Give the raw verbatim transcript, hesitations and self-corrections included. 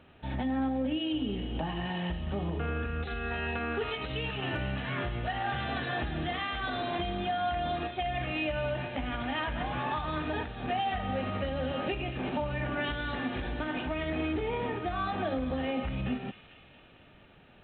and I'll leave by boat. Would you cheer down in your Ontario town, out on the spit with the biggest port around? My friend is on the way.